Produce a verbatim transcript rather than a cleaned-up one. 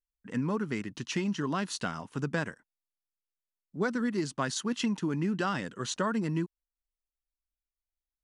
and motivated to change your lifestyle for the better. Whether it is by switching to a new diet or starting a new